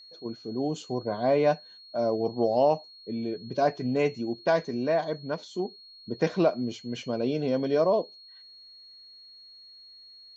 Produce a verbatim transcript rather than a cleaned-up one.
والفلوس والرعايه آه، والرعاه اللي بتاعت النادي وبتاعت اللاعب نفسه بتخلق مش مش ملايين، هي مليارات.